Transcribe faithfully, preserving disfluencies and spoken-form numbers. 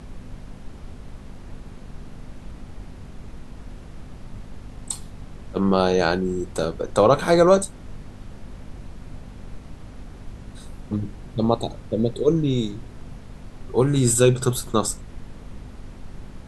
طب ما يعني طب انت وراك حاجة دلوقتي؟ طب ما تع- طب ما تقول لي، قول لي ازاي بتبسط نفسك.